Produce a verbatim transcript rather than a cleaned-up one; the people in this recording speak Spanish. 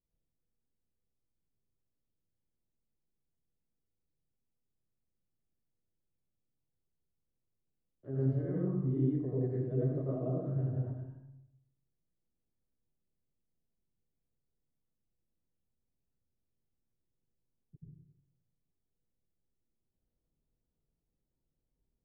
¿En serio? Y como que si ya está tapada.